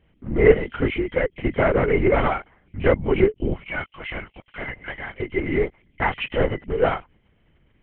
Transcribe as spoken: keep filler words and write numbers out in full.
मेरी खुशी का ठिकाना नहीं रहा जब मुझे ऊर्जा कुशल उपकरण लगाने के लिए एक्स्ट्रा वक्त मिला।